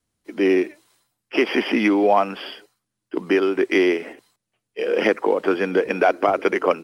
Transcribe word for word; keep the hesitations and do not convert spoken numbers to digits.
the K C C U wants to build a uh, headquarters in the in that part of the country.